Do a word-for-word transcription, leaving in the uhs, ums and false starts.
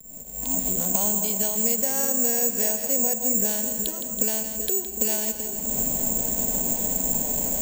En disant, mesdames, versez-moi du vin tout plein, tout plein.